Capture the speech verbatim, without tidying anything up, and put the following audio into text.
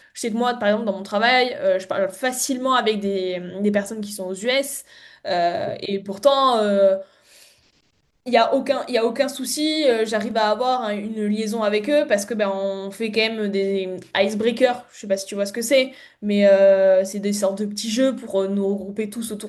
Je sais que moi, par exemple, dans mon travail, euh, je parle facilement avec des, des personnes qui sont aux U S. Euh, et pourtant, euh, il n'y a aucun, il y a aucun souci. Euh, j'arrive à avoir un- une liaison avec eux parce que ben, on fait quand même des icebreakers. Je sais pas si tu vois ce que c'est, mais euh, c'est des sortes de petits jeux pour euh, nous regrouper tous autour